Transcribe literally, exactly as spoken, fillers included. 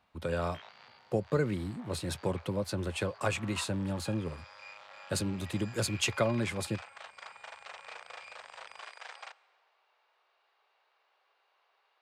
A já poprvé vlastně sportovat jsem začal, až když jsem měl senzor. Já jsem do té doby, já jsem čekal, než vlastně